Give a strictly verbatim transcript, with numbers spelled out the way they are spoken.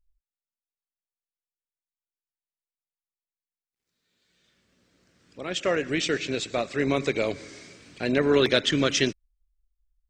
When I started researching this about three months ago, I never really got too much into